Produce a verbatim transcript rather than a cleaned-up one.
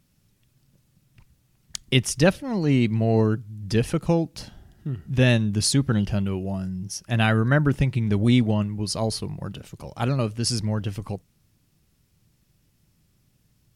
It's definitely more difficult hmm. than the Super Nintendo ones. And I remember thinking the Wii one was also more difficult. I don't know if this is more difficult.